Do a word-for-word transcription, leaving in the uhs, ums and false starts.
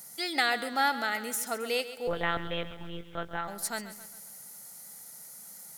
तमिलनाडुमा मानिसहरूले कोलामले भुइँ सजाउँछन्।